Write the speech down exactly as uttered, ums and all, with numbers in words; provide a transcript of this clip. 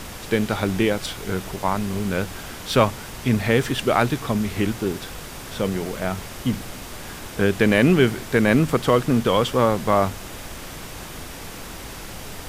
den, der har lært øh, Koranen udenad. Så en hafiz vil aldrig komme i helvedet, som jo er ild. Øh, den, anden, den anden fortolkning, der også var, var